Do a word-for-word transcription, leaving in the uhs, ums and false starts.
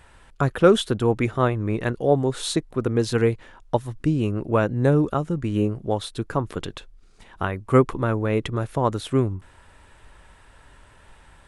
I closed the door behind me and almost sick with the misery of a being where no other being was to comfort it, I groped my way to my father's room.